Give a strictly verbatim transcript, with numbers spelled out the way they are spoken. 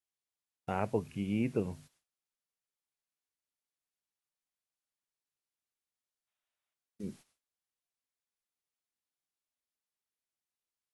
Ah, poquito.